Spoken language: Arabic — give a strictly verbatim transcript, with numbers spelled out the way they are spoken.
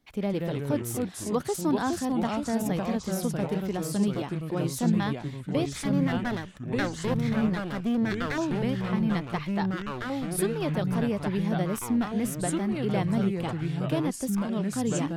الاحتلال في القدس، وقسم آخر تحت سيطرة السلطة الفلسطينية ويسمى بيت حنين البلد أو بيت حنين القديمة أو بيت حنين التحت. سميت القرية بهذا الاسم نسبة إلى ملكة كانت تسكن القرية